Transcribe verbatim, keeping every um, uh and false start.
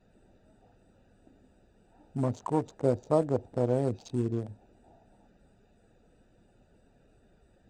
московская сага вторая серия